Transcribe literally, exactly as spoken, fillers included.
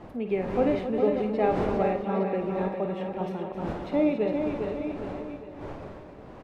میگه خودش میگفت این جوون باید منو ببینم خودشو پسند کنم. چه عیبه؟